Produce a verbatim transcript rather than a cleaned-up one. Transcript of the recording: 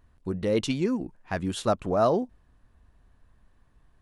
Good day to you. Have you slept well?